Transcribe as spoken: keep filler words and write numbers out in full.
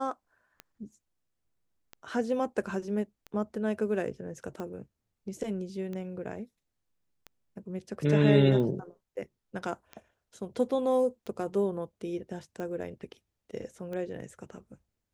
始まったか始まってないかぐらいじゃないですか、多分。にせんにじゅうねんぐらい。なんかめちゃくちゃ流行りだしたのって、なんか、その、整うとかどうのって言い出したぐらいの時って、そんぐらいじゃないですか、多分。